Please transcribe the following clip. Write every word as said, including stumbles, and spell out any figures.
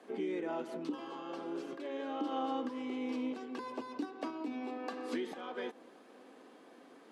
quieras más que a mí. Si sabes